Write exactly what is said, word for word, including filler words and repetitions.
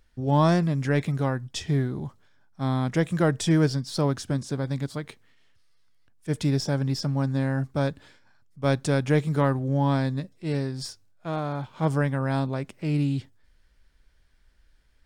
one and Drakengard two. Uh, Drakengard two isn't so expensive. I think it's like fifty to seventy, somewhere in there. But but uh, Drakengard one is uh, hovering around like eighty,